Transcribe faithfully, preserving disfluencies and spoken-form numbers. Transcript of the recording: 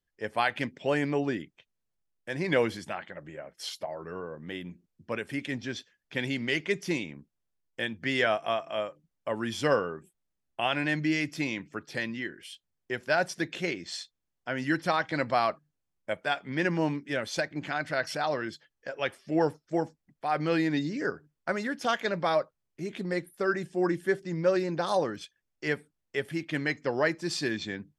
if I can play in the league, and he knows he's not going to be a starter or a maiden, but if he can just, can he make a team and be a, a, a reserve on an N B A team for ten years? If that's the case, I mean, you're talking about if that minimum, you know, second contract salary is at like four, four, five million a year. I mean, you're talking about he can make thirty, forty, fifty million dollars if, if he can make the right decision